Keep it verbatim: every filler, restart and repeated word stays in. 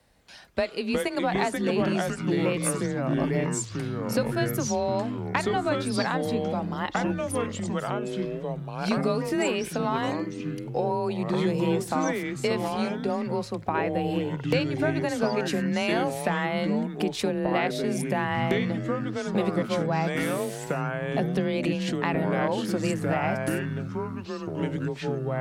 But if you but think about as think ladies, about let's be real, okay? So first of all, I don't know about you, but I'm speaking about my I don't know about you, but I'm speaking about my You go to the hair salon or you do your hair yourself. If you don't also buy the hair, then you're probably gonna go get your nails done, get your lashes done, maybe go for a wax, a threading, I don't know. So there's that. Maybe go for a wax.